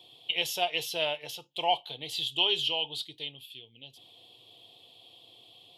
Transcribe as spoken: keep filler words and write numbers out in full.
essa, essa, essa troca nesses dois jogos que tem no filme, né?